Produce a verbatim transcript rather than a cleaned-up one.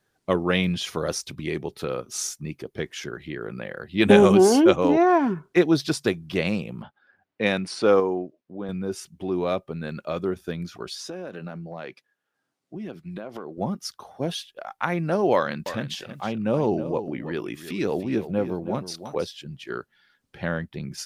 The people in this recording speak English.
arranged for us to be able to sneak a picture here and there, you know? Mm-hmm. So yeah. It was just a game. And so when this blew up and then other things were said, and I'm like, we have never once questioned. I know our intention. Our intention. I, know I know what we what really, we really feel. feel. We have never we have once never questioned your parenting